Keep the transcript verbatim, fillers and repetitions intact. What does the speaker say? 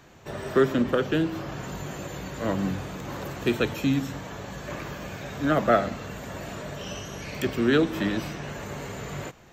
First impressions, um, tastes like cheese. Not bad. It's real cheese.